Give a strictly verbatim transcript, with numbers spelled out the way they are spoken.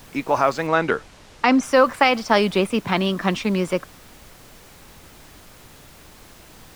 Equal housing lender. I'm so excited to tell you JCPenney and country music